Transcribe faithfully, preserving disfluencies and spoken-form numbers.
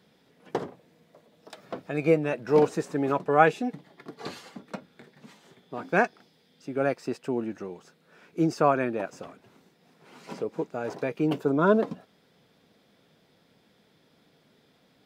And again, that drawer system in operation, like that. So you've got access to all your drawers, inside and outside. So we'll put those back in for the moment.